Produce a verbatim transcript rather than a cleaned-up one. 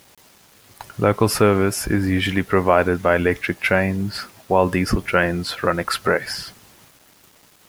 Local service is usually provided by electric trains, while diesel trains run express.